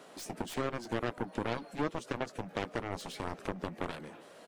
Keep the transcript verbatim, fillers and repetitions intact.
instituciones, guerra cultural y otros temas que impactan a la sociedad contemporánea.